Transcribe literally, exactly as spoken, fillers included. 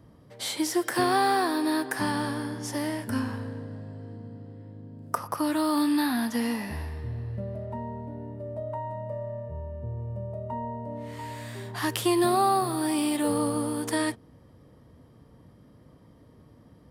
静かな風が心をなで秋の色だ